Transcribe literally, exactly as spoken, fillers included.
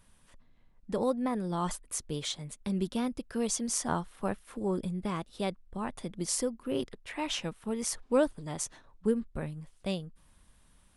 The old man lost his patience and began to curse himself for a fool in that he had parted with so great a treasure for this worthless, whimpering thing.